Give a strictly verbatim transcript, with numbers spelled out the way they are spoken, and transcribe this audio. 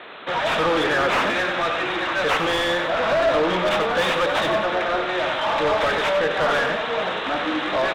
शुरू हुई है आज से। इसमें दौड़ में सत्ताईस बच्चे हैं जो पार्टिसिपेट कर रहे हैं। और